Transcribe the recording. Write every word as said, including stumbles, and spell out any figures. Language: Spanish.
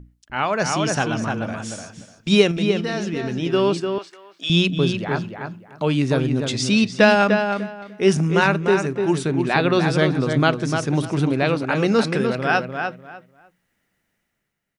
Ahora sí, Ahora salamandras. Sí, salamandras. Bienvenidas, bienvenidos. bienvenidos. Y pues, y ya, pues ya, hoy es ya de nochecita, es martes, martes del curso de milagros. Ya saben que los martes hacemos curso de milagros, a menos que de verdad